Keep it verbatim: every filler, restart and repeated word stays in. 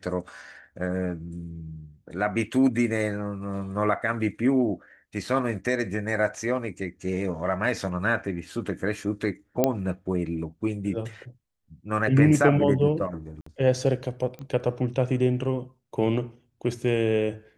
ehm, l'abitudine non, non- non la cambi più. Ci sono intere generazioni che, che oramai sono nate, vissute e cresciute con quello, quindi Esatto. non è E l'unico pensabile di modo toglierlo. è essere capa- catapultati dentro con queste